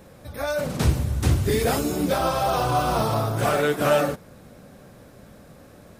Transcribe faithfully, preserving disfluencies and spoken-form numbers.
तिरंगा घर घर